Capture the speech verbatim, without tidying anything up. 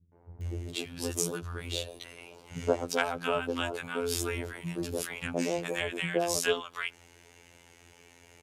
Choose its Liberation Day. That's how God led them out of slavery into freedom, and they're there to celebrate.